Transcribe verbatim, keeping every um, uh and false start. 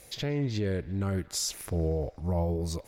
Exchange your notes for roles